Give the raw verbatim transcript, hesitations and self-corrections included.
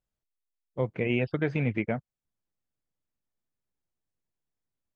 Ok, ¿y eso qué significa?